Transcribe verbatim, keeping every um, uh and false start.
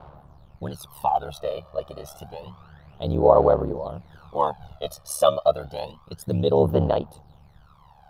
when it's Father's Day, like it is today, and you are wherever you are, or it's some other day, it's the middle of the night,